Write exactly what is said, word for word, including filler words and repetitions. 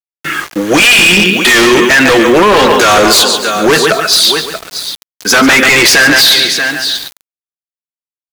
we do and the world does with us. Does that make any sense?